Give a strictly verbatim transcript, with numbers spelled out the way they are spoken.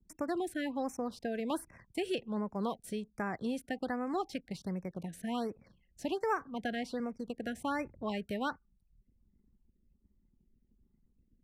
とでも再放送しております。ぜひモノコのツイッター、インスタグラムもチェックしてみてください。それではまた来週も聞いてください。お相手は